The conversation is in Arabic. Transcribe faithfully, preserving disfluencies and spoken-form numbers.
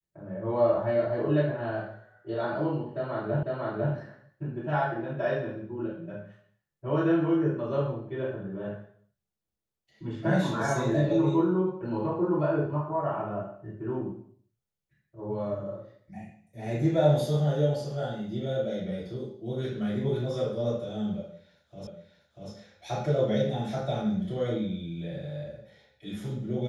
يعني هو هي... هيقول لك انا يلعن ابو المجتمع اللي المجتمع اللي بتاعك اللي انت عايزنا نديهولك ده. هو ده من وجهة نظرهم كده، خلي بالك. مش فارقه ماشي، بس هي معاهم، اللعبة لانه دي. كله الموضوع كله بقى بيتمحور على الفلوس. هو ما هي دي بقى مصطفى، دي بقى مصطفى، يعني دي بقى بقى- بقت وجهة، ما هي دي وجهة نظر غلط تماما بقى. خلاص. خلاص. وحتى لو بعدنا عن حتى عن بتوع ال- الفود